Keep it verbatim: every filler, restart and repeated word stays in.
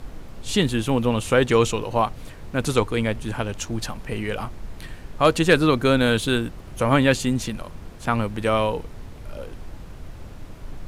现实生活中的摔跤手的话，那这首歌应该就是他的出场配乐啦。好，接下来这首歌呢是转换一下心情哦，唱了比较呃